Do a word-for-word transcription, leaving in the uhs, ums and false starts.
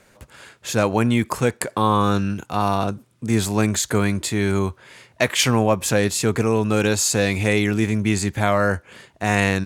so that when you click on uh, these links going to external websites, you'll get a little notice saying, hey, you're leaving B Z Power, and